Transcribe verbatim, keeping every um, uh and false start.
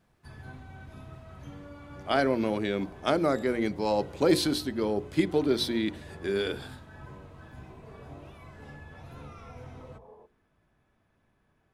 I don't know him. I'm not getting involved. Places to go, people to see. Ugh.